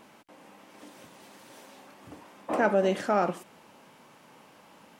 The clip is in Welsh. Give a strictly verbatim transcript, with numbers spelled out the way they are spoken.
Cafodd ei chorff